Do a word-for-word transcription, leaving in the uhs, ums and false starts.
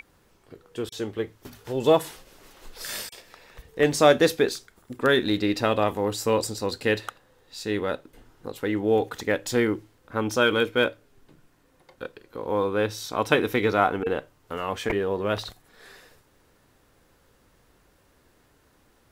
It just simply pulls off. Inside, this bit's greatly detailed, I've always thought since I was a kid. See where, that's where you walk to get to Han Solo's bit. Got all of this. I'll take the figures out in a minute and I'll show you all the rest.